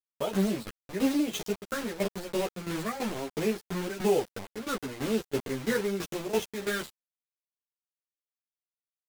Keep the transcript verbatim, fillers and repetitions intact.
Так, ні. Я розумію, що це питання варто задавати не вам, а українським урядовцям. Кабінету міністрів, прем'єр-міністр, врешті-решт.